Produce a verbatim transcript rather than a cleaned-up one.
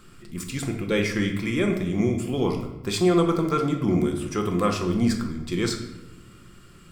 И втиснуть туда еще и клиента ему сложно. Точнее, он об этом даже не думает, с учетом нашего низкого интереса